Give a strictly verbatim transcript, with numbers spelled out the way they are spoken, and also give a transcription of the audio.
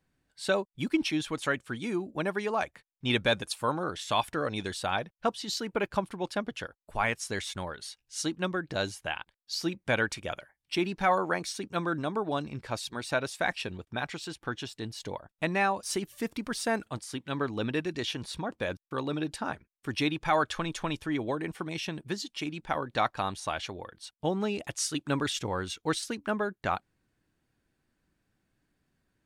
So you can choose what's right for you whenever you like. Need a bed that's firmer or softer on either side? Helps you sleep at a comfortable temperature. Quiets their snores. Sleep Number does that. Sleep better together. J D Power ranks Sleep Number number one in customer satisfaction with mattresses purchased in-store. And now, save fifty percent on Sleep Number limited edition smart beds for a limited time. For J D Power twenty twenty-three award information, visit j d power dot com slash awards. Only at Sleep Number stores or sleep number dot com.